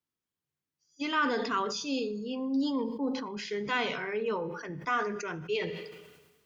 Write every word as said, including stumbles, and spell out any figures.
希腊的陶器因应不同时代而有很大的转变。